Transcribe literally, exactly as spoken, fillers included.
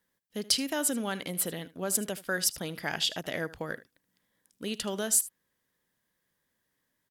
The two thousand one incident wasn't the first plane crash at the airport. Lee told us,